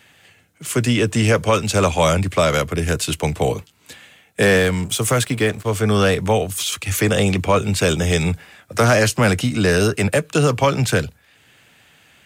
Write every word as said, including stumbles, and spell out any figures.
fordi at de her pollental er højere, end de plejer at være på det her tidspunkt på året. Øhm, så først gik jeg ind for at finde ud af, hvor kan finder egentlig pollentallene henne. Og der har Astma Allergi lavet en app, der hedder Pollental.